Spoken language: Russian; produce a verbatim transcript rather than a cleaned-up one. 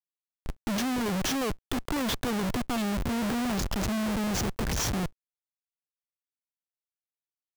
Джой, Джой, тупой, что ли, тупой, не по-уголовски, звонились от такси.